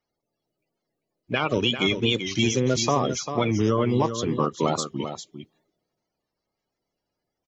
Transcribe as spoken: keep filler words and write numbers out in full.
Natalie gave me a pleasing massage when we were in Luxembourg last week.